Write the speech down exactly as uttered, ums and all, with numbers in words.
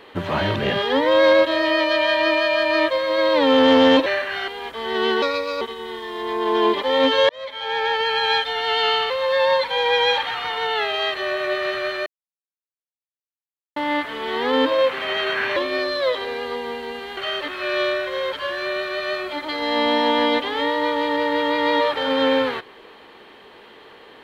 The violin.